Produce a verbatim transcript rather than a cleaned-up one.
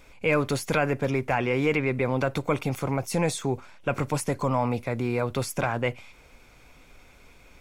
E Autostrade per l'Italia, ieri vi abbiamo dato qualche informazione sulla proposta economica di Autostrade.